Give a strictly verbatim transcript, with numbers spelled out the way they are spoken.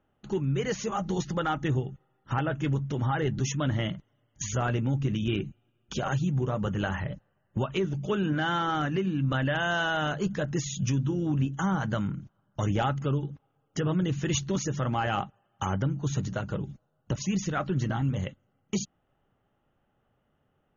को मेरे सिवा दोस्त बनाते हो, हालांकि वो तुम्हारे दुश्मन हैं। जालिमों के लिए क्या ही बुरा बदला है। वइज़ क़ुलना लिल मलाइकति इसजुदू लि आदम, और याद करो जब हमने फरिश्तों से फरमाया आदम को सजदा करो। तफसीर सिरातुल जिनान में है।